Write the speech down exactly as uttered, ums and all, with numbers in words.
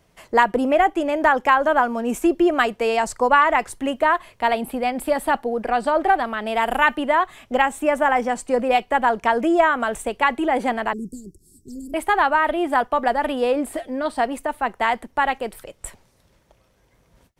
La primera tinent d'alcalde del municipi, Maite Escobar, explica que la incidència s'ha pogut resoldre de manera ràpida gràcies a la gestió directa d'alcaldia amb el SECAT i la Generalitat. I la resta de barris, el poble de Riells no s'ha vist afectat per aquest fet.